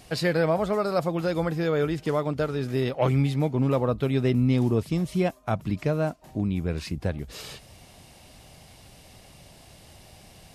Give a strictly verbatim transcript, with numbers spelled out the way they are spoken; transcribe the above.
Vamos a hablar de la Facultad de Comercio de Valladolid, que va a contar desde hoy mismo con un laboratorio de neurociencia aplicada universitario.